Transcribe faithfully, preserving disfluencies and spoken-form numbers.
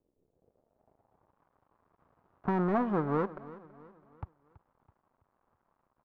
Она живет.